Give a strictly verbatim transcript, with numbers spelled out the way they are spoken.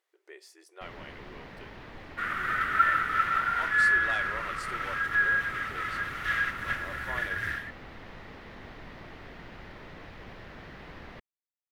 Best, there's no way in the world to. Obviously later on I'd still want to do it because I kind of